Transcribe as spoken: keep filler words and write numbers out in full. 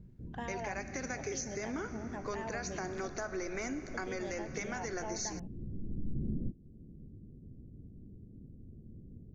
El caràcter d'aquest tema contrasta notablement amb el del tema de la decisió.